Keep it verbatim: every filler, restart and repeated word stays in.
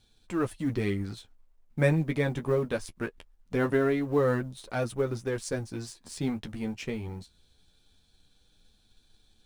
After a few days, men began to grow desperate. Their very words, as well as their senses, seemed to be in chains.